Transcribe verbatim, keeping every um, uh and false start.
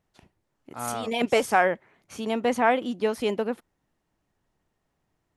Ah, sin s- empezar, sin empezar, y yo siento que